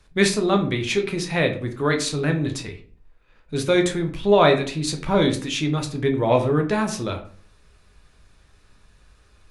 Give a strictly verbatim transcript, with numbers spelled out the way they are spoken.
Mister Lumby shook his head with great solemnity, as though to imply that he supposed that she must have been rather a dazzler.